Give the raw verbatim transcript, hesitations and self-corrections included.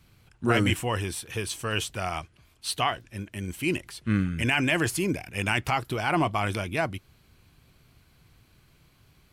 Really? Right before his his first uh, start in, in Phoenix. Mm. And I've never seen that. And I talked to Adam about it. He's like, yeah, because